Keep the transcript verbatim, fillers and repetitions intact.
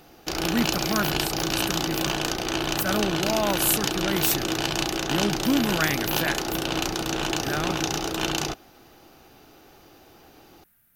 To reap the harvest, it's going to be it's that old law of circulation, the old boomerang effect, you know?